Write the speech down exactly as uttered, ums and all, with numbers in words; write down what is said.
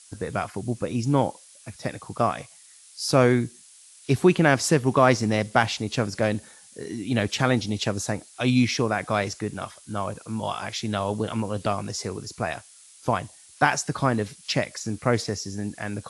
a bit about football, but he's not a technical guy. So if we can have several guys in there bashing each other's going, you know, challenging each other, saying, are you sure that guy is good enough? No, I'm not. Actually, no, I'm not going to die on this hill with this player. Fine. That's the kind of checks and processes and, and the